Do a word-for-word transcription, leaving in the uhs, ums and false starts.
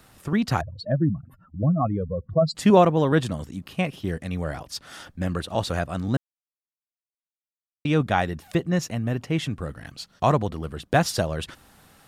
Three titles every month, one audiobook, plus two Audible originals that you can't hear anywhere else. Members also have unlimited audio-guided fitness and meditation programs. Audible delivers bestsellers